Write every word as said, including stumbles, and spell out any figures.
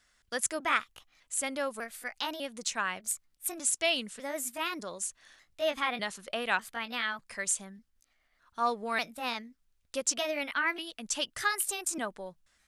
Let's go back. Send over for any of the tribes. Send to Spain for those Vandals. They have had enough of Adolf by now, curse him. I'll warrant them. Get together an army and take Constantinople.